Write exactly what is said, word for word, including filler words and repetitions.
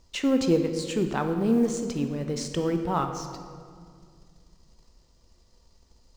Surety of its truth, I will name the city where this story passed.